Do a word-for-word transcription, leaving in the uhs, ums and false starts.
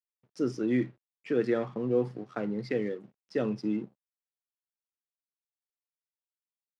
字子玉，浙江杭州府海宁县人，匠籍。